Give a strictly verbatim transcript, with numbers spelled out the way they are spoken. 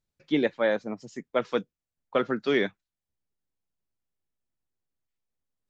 Aquiles fue ese, no sé si cuál fue, cuál fue el tuyo.